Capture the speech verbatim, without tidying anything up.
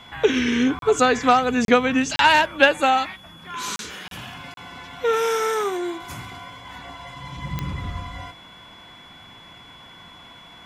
Was soll ich machen? Ich komme nicht. Ah, er hat ein Messer.